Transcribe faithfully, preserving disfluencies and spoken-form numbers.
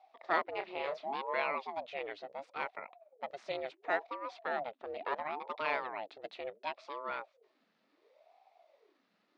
A clapping of hands from the admirers and the juniors of this effort, but the seniors promptly responded from the other end of the gallery to the tune of Dixie with